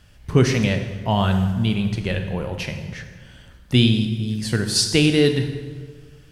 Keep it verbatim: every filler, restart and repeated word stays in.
pushing it on needing to get an oil change. The sort of stated